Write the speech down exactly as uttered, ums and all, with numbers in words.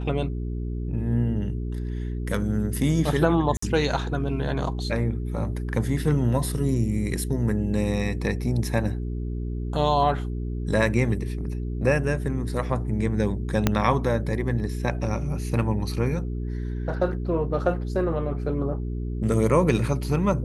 احلى منه. مم. كان في افلام فيلم. مصرية احلى منه يعني اقصد. ايوه فهمتك، كان في فيلم مصري اسمه من آه، تلاتين سنة. اه عارف. لا جامد الفيلم ده، ده ده فيلم بصراحة كان جامد أوي، وكان عودة تقريبا للسقا على السينما المصرية. دخلته دخلته سينما انا الفيلم ده. ده يا راجل دخلت سينما؟